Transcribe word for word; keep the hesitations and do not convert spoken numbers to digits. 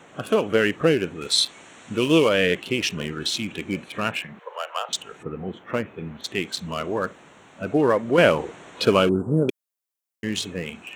I felt very proud of this, and although I occasionally received a good thrashing from my master for the most trifling mistakes in my work, I bore up well till I was nearly years of age.